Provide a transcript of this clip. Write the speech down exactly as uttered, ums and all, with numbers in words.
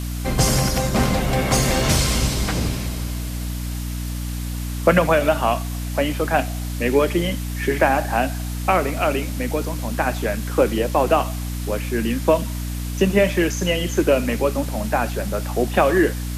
观众朋友们好，欢迎收看美国之音时事大家谈二零二零美国总统大选特别报道，我是林峰。今天是四年一次的美国总统大选的投票日，